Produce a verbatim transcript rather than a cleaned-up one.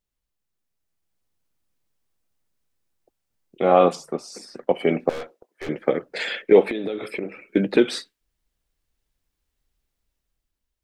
Ja, das, das auf jeden Fall. Auf jeden Fall. Ja, vielen Dank für, für die Tipps.